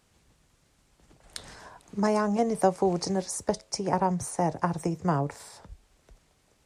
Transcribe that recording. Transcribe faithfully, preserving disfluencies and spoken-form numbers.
Mae angen iddo fod yn yr ysbyty ar amser ar ddydd Mawrth.